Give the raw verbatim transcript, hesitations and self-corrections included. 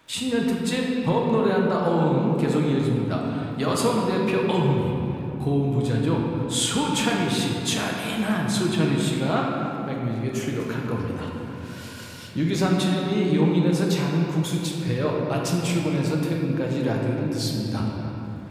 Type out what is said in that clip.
신년 특집 법 노래한다 어음 계속 이어집니다. 여성 대표 어음 고음 부자죠. 수찬이 씨, 잔인한 수찬이 씨가 백뮤직에 출격할 겁니다. 육이삼칠 님이 용인에서 작은 국수집 해요. 아침 출근해서 퇴근까지 라디오를 듣습니다.